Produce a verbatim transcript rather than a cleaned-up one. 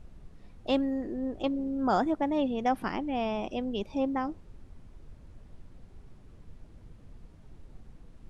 em em mở theo cái này thì đâu phải là em nghĩ thêm đâu.